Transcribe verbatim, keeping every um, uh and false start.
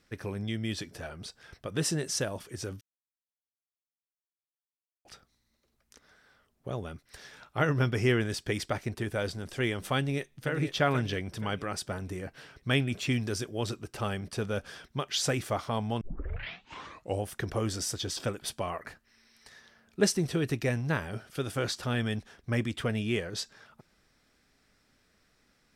in new music terms, but this in itself is a... Well then, I remember hearing this piece back in two thousand three and finding it very challenging to my brass band ear, mainly tuned as it was at the time to the much safer harmonic of composers such as Philip Sparke. Listening to it again now, for the first time in maybe twenty years,